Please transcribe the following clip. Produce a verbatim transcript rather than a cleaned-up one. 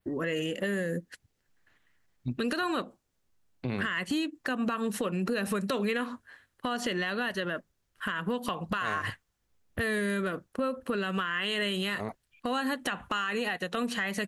อะไรเออมันก็ต้องแบบอืมหาที่กำบังฝนเผื่อฝนตกนี่เนาะพอเสร็จแล้วก็อาจจะแบบหาพวกของป่าอ่าเออแบบพวกผลไม้อะไรอย่างเงี้ยอ่าเพราะว่าถ้าจับปลานี่อาจจะต้องใช้ส